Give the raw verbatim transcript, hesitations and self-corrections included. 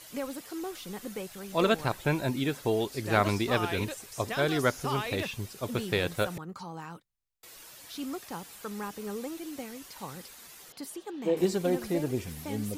There was a commotion at the bakery Oliver door. Taplin and Edith Hall examined the evidence of early representations of the theatre. Someone call out. She looked up from wrapping a lingonberry tart to see a man. There is a very clear division in the